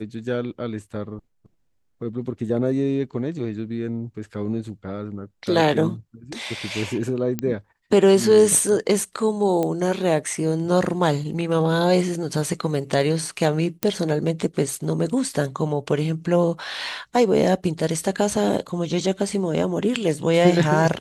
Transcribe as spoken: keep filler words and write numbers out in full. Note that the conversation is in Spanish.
ellos ya al, al estar, por ejemplo, porque ya nadie vive con ellos, ellos viven pues cada uno en su casa, una- cada Claro, quien, pues, sí, porque pues esa es la idea. pero eso Y es, es como una reacción normal. Mi mamá a veces nos hace comentarios que a mí personalmente pues no me gustan, como por ejemplo, ay, voy a pintar esta casa, como yo ya casi me voy a morir, les voy a dejar